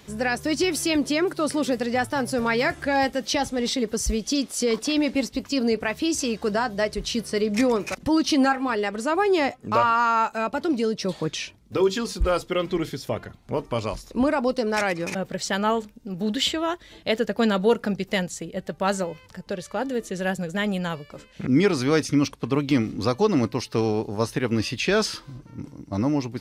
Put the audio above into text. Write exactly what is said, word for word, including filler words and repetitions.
Здравствуйте всем тем, кто слушает радиостанцию «Маяк». Этот час мы решили посвятить теме перспективные профессии и куда отдать учиться ребенка. Получи нормальное образование, да. а, а потом делай, что хочешь. Доучился до аспирантуры физфака. Вот, пожалуйста. Мы работаем на радио. Профессионал будущего — это такой набор компетенций. Это пазл, который складывается из разных знаний и навыков. Мир развивается немножко по другим законам, и то, что востребовано сейчас, оно может быть